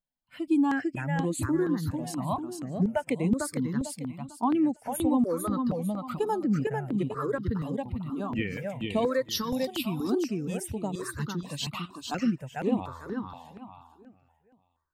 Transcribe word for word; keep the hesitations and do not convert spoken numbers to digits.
흙이나, 흙이나 나무로 소를 만들어서 문 밖에 내놓습니다. 아니 뭐 구소가 뭐 얼마나 더 얼마나 크게 만듭니다. 이게 마을 앞에 마을 앞에는요. 예, 예. 겨울에 겨울에 추운 기운 이 소가 아주 것이다 라고 믿었고요.